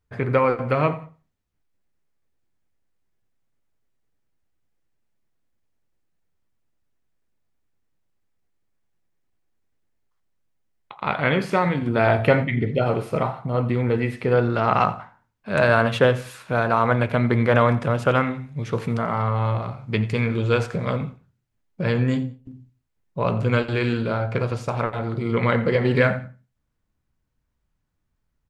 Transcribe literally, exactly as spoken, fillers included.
اخر دواء الذهب. انا نفسي اعمل آه، كامبينج في دهب الصراحه، نقضي يوم لذيذ كده. ال- آه، انا شايف آه، لو عملنا كامبينج انا وانت مثلا، وشوفنا آه، بنتين لزاز كمان، فاهمني، وقضينا الليل آه، كده في الصحراء، اليوم هيبقى جميل يعني.